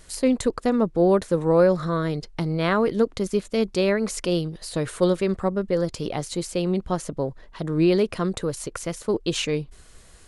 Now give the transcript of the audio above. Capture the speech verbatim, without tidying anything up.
soon took them aboard the Royal Hind, and now it looked as if their daring scheme, so full of improbability as to seem impossible, had really come to a successful issue.